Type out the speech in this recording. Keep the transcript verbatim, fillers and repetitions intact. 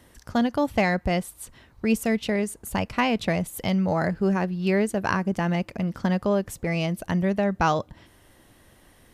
clinical therapists, researchers, psychiatrists, and more who have years of academic and clinical experience under their belt